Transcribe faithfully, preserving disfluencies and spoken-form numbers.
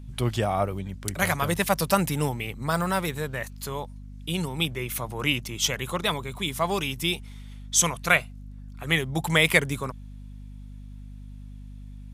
chiaro, quindi poi raga, ma avete fatto tanti nomi, ma non avete detto i nomi dei favoriti. Cioè, ricordiamo che qui i favoriti sono tre, almeno i bookmaker dicono